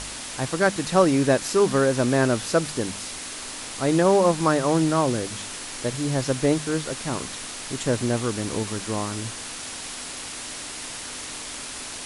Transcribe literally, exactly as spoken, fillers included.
I forgot to tell you that Silver is a man of substance. I know of my own knowledge that he has a banker's account which has never been overdrawn.